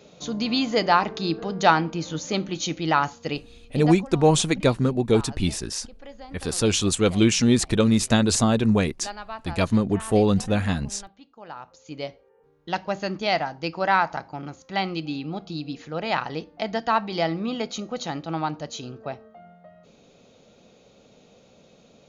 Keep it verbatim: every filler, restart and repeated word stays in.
suddivise da archi poggianti su semplici pilastri. In a week, the Bolshevik government will go to pieces. If the socialist revolutionaries could only stand aside and wait, the government would fall into their hands. L'acquasantiera, decorata con splendidi motivi floreali, è databile al millecinquecentonovantacinque.